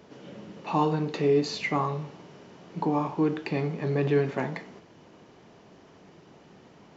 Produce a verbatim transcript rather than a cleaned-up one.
Paulin Tay Straughan, Goh Hood Keng and Benjamin Frank